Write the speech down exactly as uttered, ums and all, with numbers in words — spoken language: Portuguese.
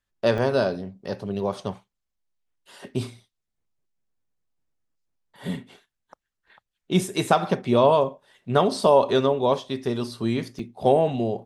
É verdade. Eu também não gosto, não. E, e sabe o que é pior? Não só eu não gosto de Taylor Swift, como